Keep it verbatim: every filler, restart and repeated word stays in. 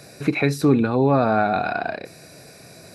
في تحسه اللي هو